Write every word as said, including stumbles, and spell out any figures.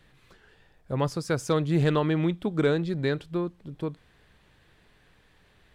É uma associação de renome muito grande dentro do, do todo